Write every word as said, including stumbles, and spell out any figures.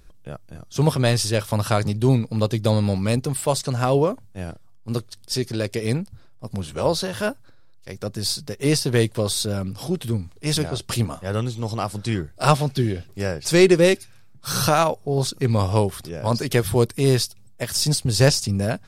Ja, ja. Sommige mensen zeggen van, dat ga ik niet doen, omdat ik dan mijn momentum vast kan houden. Ja. Want dat zit er lekker in. Maar ik moest wel zeggen, kijk, dat is de eerste week was um, goed te doen. De eerste week ja. was prima. Ja, dan is het nog een avontuur. Avontuur. Juist. Tweede week, chaos in mijn hoofd. Juist. Want ik heb voor het eerst, echt sinds mijn zestiende,